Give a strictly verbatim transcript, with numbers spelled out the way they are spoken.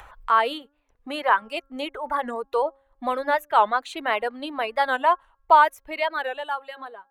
आई, मी रांगेत नीट उभा नव्हतो म्हणून आज कामाक्षी मॅडमनी मैदानाला पाच फेऱ्या मारायला लावल्या मला.